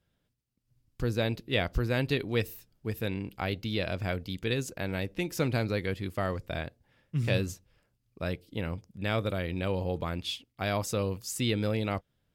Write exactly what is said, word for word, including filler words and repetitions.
present, yeah, present it with, with an idea of how deep it is. And I think sometimes I go too far with that because mm-hmm. like, you know, now that I know a whole bunch, I also see a million opportunities